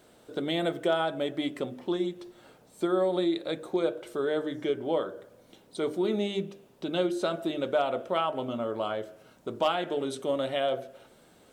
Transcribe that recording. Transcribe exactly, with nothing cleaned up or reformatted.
that the man of God may be complete, thoroughly equipped for every good work. So if we need to know something about a problem in our life, the Bible is going to have